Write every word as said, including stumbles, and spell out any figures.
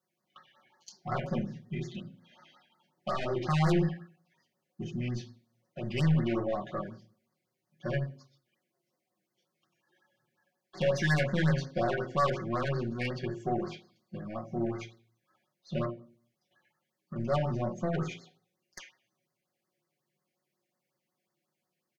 I think Houston. Uh, we're tied, which means again we get a wild card. Okay? Capture interference, batted first, runners advanced fourth. They're not fourth. So, Rendon's on first.